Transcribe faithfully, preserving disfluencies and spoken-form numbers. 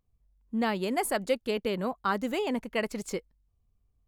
நான் என்ன சப்ஜெக்ட் கேட்டேனோ அதுவே எனக்கு கிடைச்சிடுச்சு